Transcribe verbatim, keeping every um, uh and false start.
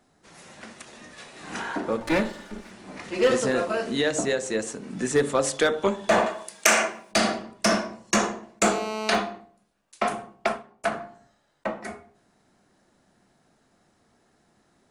Okay. This is, yes, yes, yes. This is first step.